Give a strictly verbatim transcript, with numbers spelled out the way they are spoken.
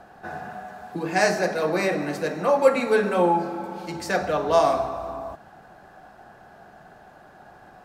who has that awareness that nobody will know except Allah,